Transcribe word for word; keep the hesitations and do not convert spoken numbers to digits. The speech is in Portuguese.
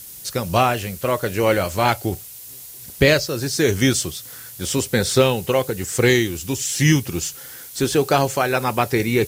escambagem, troca de óleo a vácuo, peças e serviços de suspensão, troca de freios, dos filtros. Se o seu carro falhar na bateria,